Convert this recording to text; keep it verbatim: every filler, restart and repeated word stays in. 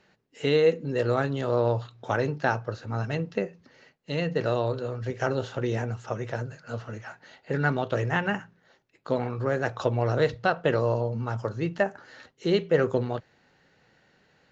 eh, de los años cuarenta aproximadamente, eh, de, los, de don Ricardo Soriano, fabricante, los fabricantes. Era una moto enana, con ruedas como la Vespa, pero más gordita, y, pero con motor